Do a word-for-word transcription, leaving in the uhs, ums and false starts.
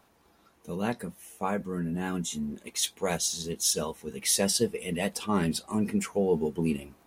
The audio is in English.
The lack of fibrinogen expresses itself with excessive and at times uncontrollable bleeding.